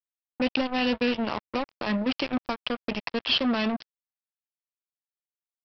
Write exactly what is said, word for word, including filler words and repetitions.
Mittlerweile bilden auch Blogs einen wichtigen Faktor für die kritische Meinungsbildung.